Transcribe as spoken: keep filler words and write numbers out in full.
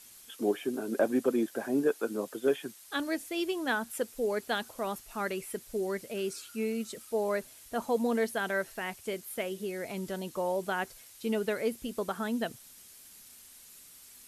motion, and everybody's behind it in the opposition. And receiving that support, that cross-party support, is huge for the homeowners that are affected, say here in Donegal, that, you know, there is people behind them.